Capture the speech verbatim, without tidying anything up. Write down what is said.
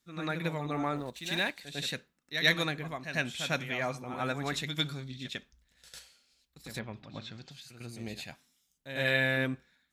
nagrywam normalny odcinek, w sensie ja go nagrywam ten przed wyjazdem, ale w momencie jak wy go widzicie, to ja wam tłumaczę, wy to wszystko rozumiecie.